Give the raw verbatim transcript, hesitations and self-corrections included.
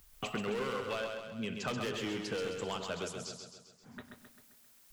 entrepreneur, or what, you know, tugged at you to, to launch that business?